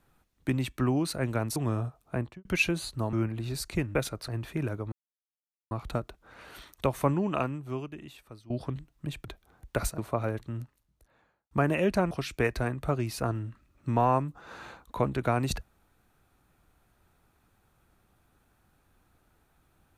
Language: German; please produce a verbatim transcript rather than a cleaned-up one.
bin ich bloß ein ganz Junge, ein typisches, gewöhnliches Kind, das einen Fehler gemacht hat. Doch von nun an würde ich versuchen, mich mit das zu verhalten. Meine Eltern kamen später in Paris an. Mom konnte gar nicht